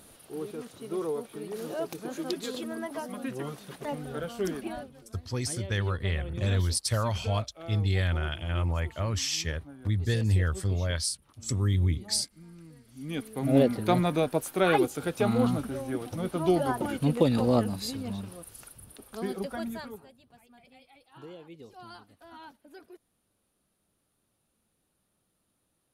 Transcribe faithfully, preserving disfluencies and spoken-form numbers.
The place that they were in, and it was Terre Haute, Indiana, and I'm like, oh shit, we've been here for the last three weeks. Нет, по-моему, там надо подстраиваться, хотя можно это сделать, но это долго будет. Ну понял, ладно, все. Ты руками не трогай. Да я видел.